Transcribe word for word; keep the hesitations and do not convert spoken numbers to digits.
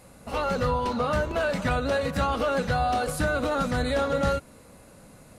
حلو منك اللي تاخذ السهم من يمن